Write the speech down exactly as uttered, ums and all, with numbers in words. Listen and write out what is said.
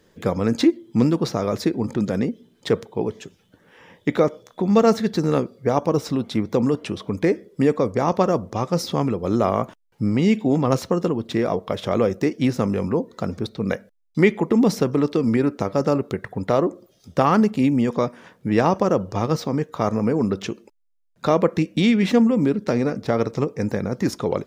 గమనించి ముందుకు సాగాల్సి ఉంటుందని చెప్పుకోవచ్చు. ఇక కుంభరాశికి చెందిన వ్యాపారస్తుల జీవితంలో చూసుకుంటే మీ యొక్క వ్యాపార భాగస్వాముల వల్ల మీకు మనస్పర్ధలు వచ్చే అవకాశాలు అయితే ఈ సమయంలో కనిపిస్తున్నాయి. మీ కుటుంబ సభ్యులతో మీరు తగాదాలు పెట్టుకుంటారు. దానికి మీ యొక్క వ్యాపార భాగస్వామి కారణమై ఉండొచ్చు. కాబట్టి ఈ విషయంలో మీరు తగిన జాగ్రత్తలు ఎంతైనా తీసుకోవాలి.